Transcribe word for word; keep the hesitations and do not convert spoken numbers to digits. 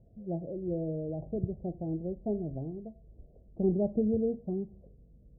la, le, la fête de Saint-André, fin novembre, qu'on doit payer l'essence.